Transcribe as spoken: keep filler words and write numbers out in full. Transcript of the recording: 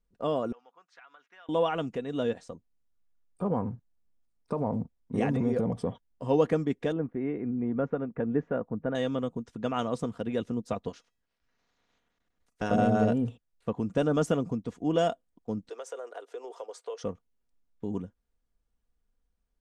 اه لو ما كنتش عملتها الله اعلم كان ايه اللي هيحصل. طبعا. طبعا. مليون في المية يعني كلامك صح. هو كان بيتكلم في ايه، اني مثلا كان لسه كنت انا ايام ما انا كنت في الجامعه، انا اصلا خريج ألفين وتسعتاشر. ف... تمام جميل. فكنت انا مثلا كنت في اولى، كنت مثلا ألفين وخمستاشر في اولى.